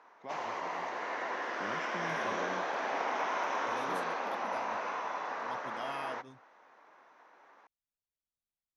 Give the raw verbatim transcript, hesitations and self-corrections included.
Claro que vai fazer. Eu acho que não É. faria. Além disso, tem que tomar cuidado, né. Tomar cuidado.